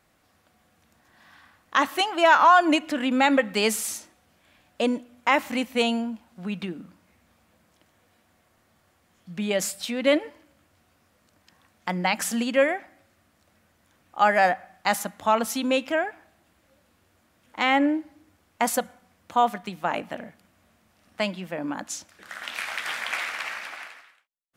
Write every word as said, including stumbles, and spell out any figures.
I think we all need to remember this in everything we do. Be a student, a next leader, or a, as a policymaker, and as a poverty fighter. Thank you very much.